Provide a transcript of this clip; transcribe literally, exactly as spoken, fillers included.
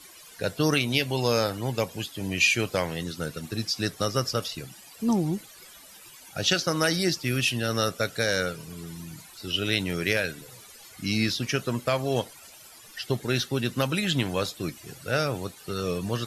которой не было, ну, допустим, еще там, я не знаю, там тридцать лет назад совсем. Ну. А сейчас она есть, и очень она такая, к сожалению, реальная. И с учетом того, что происходит на Ближнем Востоке, да, вот, может